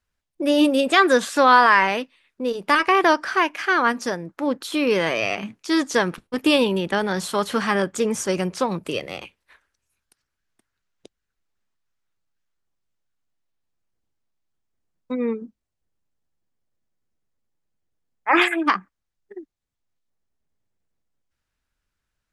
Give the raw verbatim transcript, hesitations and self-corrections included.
你你这样子说来，你大概都快看完整部剧了耶，就是整部电影你都能说出它的精髓跟重点诶。嗯，